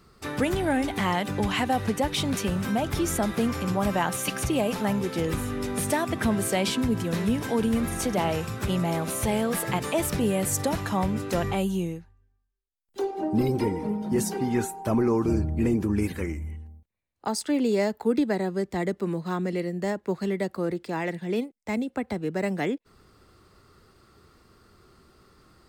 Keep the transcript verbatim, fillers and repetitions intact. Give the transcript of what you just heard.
Bring your own ad or have our production team make you something in one of our sixty-eight languages. Start the conversation with your new audience today. Email sales at s b s dot com dot a u. நீங்கள் S B S தமிழோடு இணைந்துள்ளீர்கள். ஆஸ்திரேலிய குடிவரவு தடுப்பு முகாமில் இருந்த புகலிட கோரிக்கையாளர்களின் தனிப்பட்ட விவரங்கள்